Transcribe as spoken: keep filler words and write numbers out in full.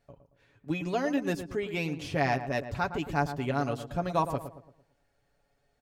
We learned in this pregame chat that Tati Castellanos, coming off of